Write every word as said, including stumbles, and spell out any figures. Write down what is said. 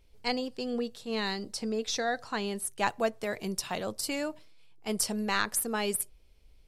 anything we can to make sure our clients get what they're entitled to and to maximize